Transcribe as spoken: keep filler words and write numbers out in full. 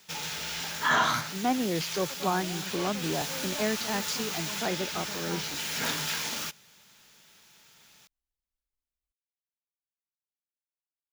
Many are still flying in Colombia in air taxi and private operations.